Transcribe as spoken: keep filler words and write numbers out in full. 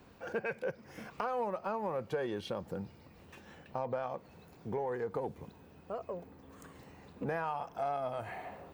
I want I want to tell you something about Gloria Copeland. Uh-oh. Now, uh,